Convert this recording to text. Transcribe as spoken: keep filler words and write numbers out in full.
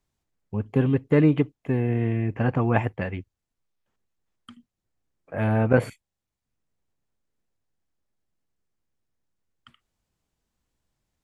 والترم التاني جبت آه، تلاتة وواحد تقريبا. آه بس.